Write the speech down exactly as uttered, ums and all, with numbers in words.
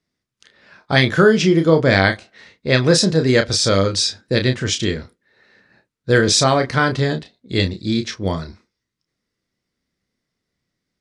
I encourage you to go back and listen to the episodes that interest you. There is solid content in each one.